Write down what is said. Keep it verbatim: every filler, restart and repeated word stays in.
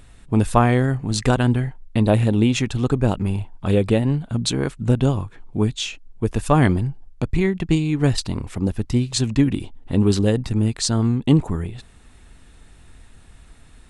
When the fire was got under, and I had leisure to look about me, I again observed the dog, which, with the fireman, appeared to be resting from the fatigues of duty, and was led to make some inquiries.